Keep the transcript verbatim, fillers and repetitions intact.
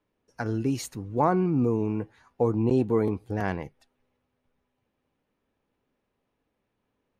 at least one moon or neighboring planet.